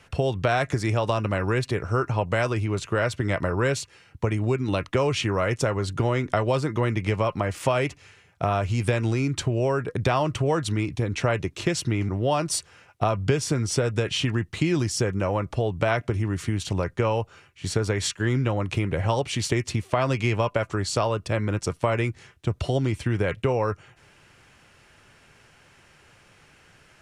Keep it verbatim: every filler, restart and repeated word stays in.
pulled back as he held onto my wrist. It hurt how badly he was grasping at my wrist, but he wouldn't let go, she writes. I was going, I wasn't going to give up my fight. Uh, he then leaned toward, down towards me and tried to kiss me once. Uh, Bisson said that she repeatedly said no and pulled back, but he refused to let go. She says, I screamed. No one came to help. She states he finally gave up after a solid ten minutes of fighting to pull me through that door.